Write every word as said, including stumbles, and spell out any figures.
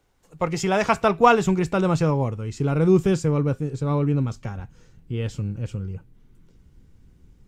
Porque si la dejas tal cual es un cristal demasiado gordo. Y si la reduces se, vuelve, se va volviendo más cara. Y es un, es un lío.